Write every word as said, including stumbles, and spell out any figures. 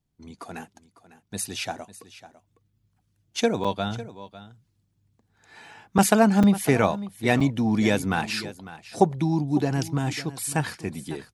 می کند مثل شراب. چرا واقعا؟ مثلا همین فراق یعنی دوری از معشوق. خب دور بودن از معشوق سخته دیگه.